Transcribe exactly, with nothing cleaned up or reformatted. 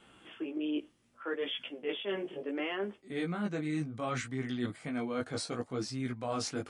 if we meet Kurdish conditions and demands. ئێمە دەبێت باش بیرلێ بکەنەوە کە سەرۆکوەزیر باس لە